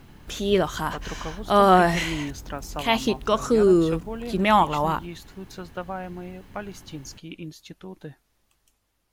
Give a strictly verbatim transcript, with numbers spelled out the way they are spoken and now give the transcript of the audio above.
พี่เหรอคะเออแค่คิดก็คือคิดไม่ออกแล้วอะ